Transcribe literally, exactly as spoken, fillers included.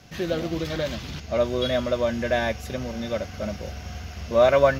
അവിടെ വീണ് നമ്മുടെ വണ്ടിയുടെ ആക്സിൽ മുറിഞ്ഞ് കിടക്കുകയാണ് ഇപ്പോൾ. വേറെ വണ്ടി